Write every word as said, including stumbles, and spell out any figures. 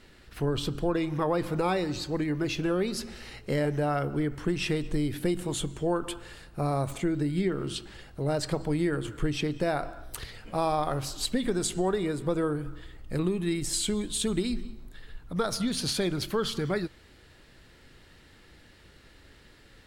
for supporting my wife and I as one of your missionaries, and uh, we appreciate the faithful support uh, through the years, the last couple of years. Appreciate that. Uh, our speaker this morning is Mother Eludi Sudi. I'm not used to saying his first name. I just